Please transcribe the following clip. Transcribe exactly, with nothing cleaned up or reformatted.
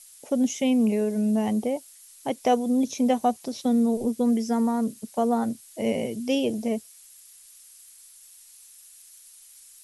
konuşayım diyorum ben de. Hatta bunun için de hafta sonu uzun bir zaman falan e, değil de